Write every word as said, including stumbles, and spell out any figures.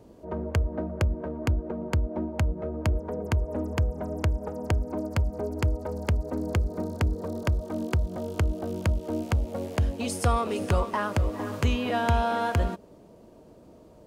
You saw me go out the other